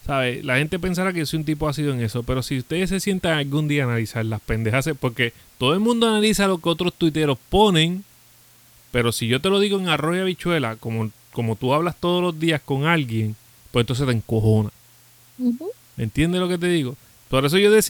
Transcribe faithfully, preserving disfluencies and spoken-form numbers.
¿Sabe? La gente pensará que yo soy un tipo ácido en eso, pero si ustedes se sientan algún día a analizar las pendejas, porque todo el mundo analiza lo que otros tuiteros ponen, pero si yo te lo digo en arroz y habichuela, como, como tú hablas todos los días con alguien, pues entonces te encojona. Uh-huh. ¿Entiendes lo que te digo? Por eso yo decía